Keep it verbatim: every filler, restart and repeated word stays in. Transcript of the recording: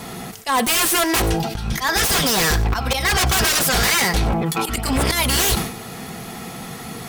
கதையா சொன்ன. கதை சொன்னியா? அப்படி என்ன பாப்பா கதை சொன்ன? இதுக்கு முன்னாடி